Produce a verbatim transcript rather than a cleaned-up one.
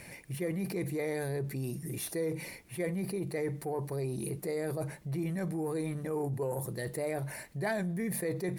Jannick et Pierre, puis Gustet, Jannick était propriétaire d'une bourrine au bord de terre, d'un buffet